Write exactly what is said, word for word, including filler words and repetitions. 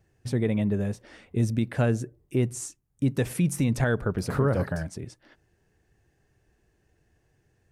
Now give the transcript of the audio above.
are getting into this is because it's it defeats the entire purpose of Correct. cryptocurrencies.